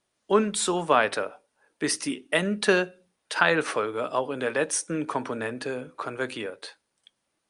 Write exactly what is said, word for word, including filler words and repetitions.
Und so weiter, bis die n-te Teilfolge auch in der letzten Komponente konvergiert.